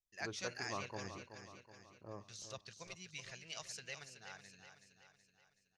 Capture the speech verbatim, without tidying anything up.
الاكشن بتركز مع يعني الكوميدي. الكوميدي اه بالظبط، الكوميدي بيخليني افصل دايما عن ال...